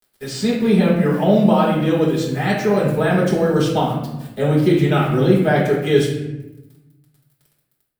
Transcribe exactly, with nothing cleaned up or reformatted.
is simply help your own body deal with its natural inflammatory response. And we kid you not, Relief Factor is